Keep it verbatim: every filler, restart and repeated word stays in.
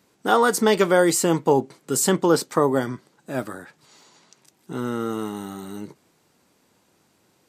Now let's make a very simple, the simplest program ever. Uh,